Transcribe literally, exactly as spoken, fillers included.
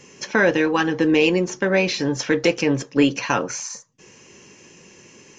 It is further one of the main inspirations for Dickens' Bleak House.